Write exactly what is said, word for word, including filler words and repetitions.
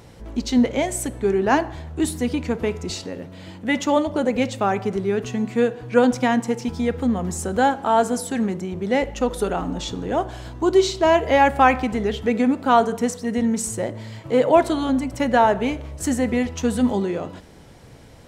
İçinde en sık görülen üstteki köpek dişleri ve çoğunlukla da geç fark ediliyor çünkü röntgen tetkiki yapılmamışsa da ağza sürmediği bile çok zor anlaşılıyor. Bu dişler eğer fark edilir ve gömük kaldığı tespit edilmişse ortodontik tedavi size bir çözüm oluyor.